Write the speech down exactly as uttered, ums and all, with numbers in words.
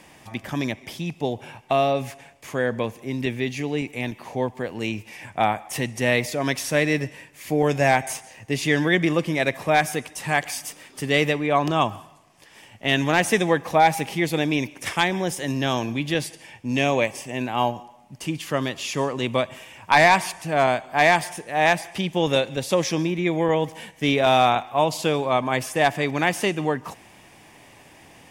becoming a people of prayer, both individually and corporately uh, today. So I'm excited for that this year. And we're going to be looking at a classic text today that we all know. And when I say the word classic, here's what I mean. Timeless and known. We just know it. And I'll teach from it shortly. But I asked, uh, I asked, I asked people, the, the social media world, the uh, also uh, my staff, hey, when I say the word